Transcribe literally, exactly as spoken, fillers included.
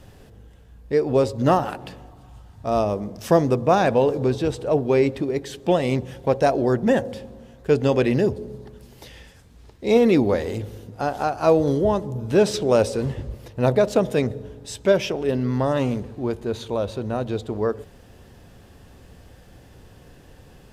It was not um, from the Bible. It was just a way to explain what that word meant, because nobody knew. Anyway, I, I, I want this lesson, and I've got something special in mind with this lesson, not just to work.